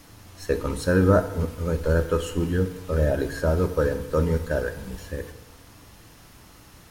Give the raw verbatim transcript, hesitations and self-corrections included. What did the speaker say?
Se conserva un retrato suyo realizado por Antonio Carnicer.